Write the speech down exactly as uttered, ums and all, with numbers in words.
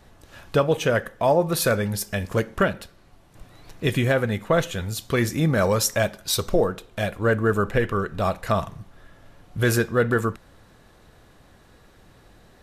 Double-check all of the settings and click Print. If you have any questions, please email us at support at red river paper dot com. Visit Red River